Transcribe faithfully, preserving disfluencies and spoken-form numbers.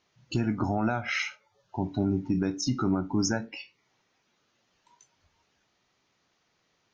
Quel grand lâche, quand on était bâti comme un cosaque!